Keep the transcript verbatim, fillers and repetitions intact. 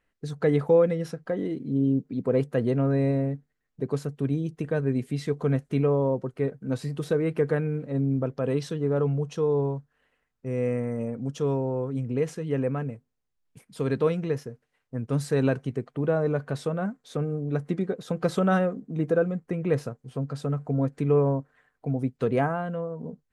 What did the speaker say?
esos callejones y esas calles, y, y por ahí está lleno de, de cosas turísticas, de edificios con estilo, porque no sé si tú sabías que acá en, en Valparaíso llegaron muchos eh, muchos ingleses y alemanes, sobre todo ingleses. Entonces la arquitectura de las casonas son las típicas, son casonas literalmente inglesas, son casonas como estilo como victoriano,